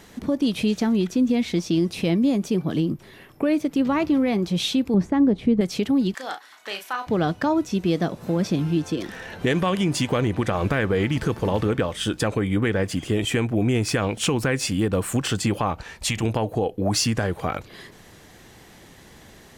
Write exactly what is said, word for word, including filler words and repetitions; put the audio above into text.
坡地区将于今天实行全面禁火令。Great Dividing Range 西部三个区的其中一个被发布了高级别的火险预警。联邦应急管理部长戴维·利特普劳德表示，将会于未来几天宣布面向受灾企业的扶持计划，其中包括无息贷款。